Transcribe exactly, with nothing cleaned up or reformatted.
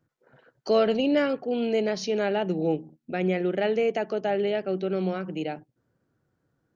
Koordinakunde nazionala dugu, baina lurraldeetako taldeak autonomoak dira.